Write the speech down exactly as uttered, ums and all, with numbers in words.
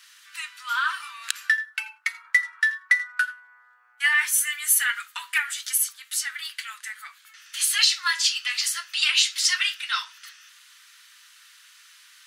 Ty bláho. Děláš si ze mě sranu, okamžitě si tě převlíknout, jako... Ty seš mladší, takže se běž převlíknout.